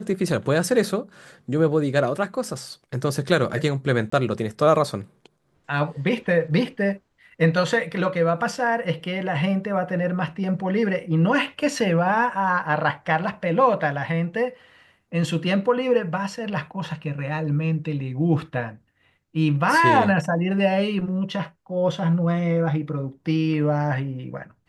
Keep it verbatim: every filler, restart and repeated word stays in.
artificial puede hacer eso, yo me puedo dedicar a otras cosas. Entonces, claro, hay que complementarlo, tienes toda la razón. Ah, ¿viste? ¿Viste? Entonces, que lo que va a pasar es que la gente va a tener más tiempo libre y no es que se va a, a rascar las pelotas, la gente en su tiempo libre va a hacer las cosas que realmente le gustan y van Sí, a salir de ahí muchas cosas nuevas y productivas y bueno.